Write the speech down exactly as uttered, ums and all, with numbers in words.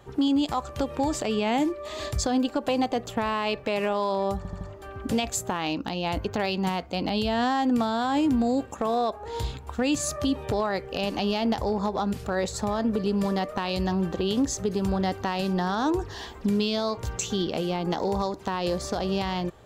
mini octopus. Ayan. So, hindi ko pa yung natatry, pero next time, ayan, itry natin. Ayan, may Mukrop crispy pork. And ayan, nauhaw ang person. Bili muna tayo ng drinks. Bili muna tayo ng milk tea. Ayan, nauhaw tayo. So, ayan.